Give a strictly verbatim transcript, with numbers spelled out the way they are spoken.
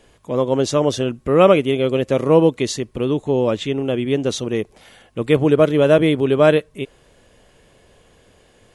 cuando comenzamos el programa, que tiene que ver con este robo que se produjo allí en una vivienda sobre lo que es Boulevard Rivadavia y Boulevard... Eh,